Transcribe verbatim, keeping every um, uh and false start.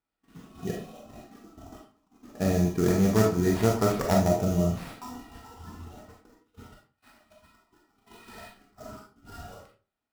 Yeah. And to enable the laser, press the on button once.